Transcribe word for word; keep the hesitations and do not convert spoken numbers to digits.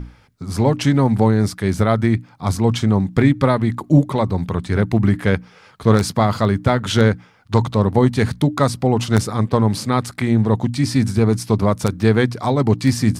zločinom vojenskej zrady a zločinom prípravy k úkladom proti republike, ktoré spáchali tak, že doktor Vojtech Tuka spoločne s Antonom Snadským v roku tisícdeväťstodvadsaťdeväť alebo tisícdeväťstodvadsaťosem